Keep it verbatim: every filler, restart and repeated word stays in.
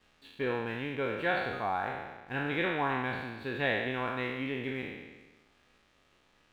fill menu, go to justify, and I'm going to get a warning message that says, hey, you know what, Nate, you didn't give me